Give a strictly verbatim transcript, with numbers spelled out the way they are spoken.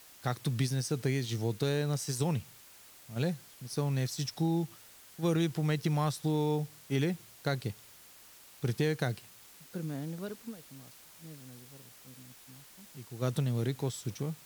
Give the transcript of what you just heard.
както бизнесът, така и живота е на сезони. Нали? В смисъл, не всичко върви по мет и масло или как е? При тебе как е? При мен не върви по мет и масло. Не винаги върви по мет и масло. И когато не върви, какво се случва?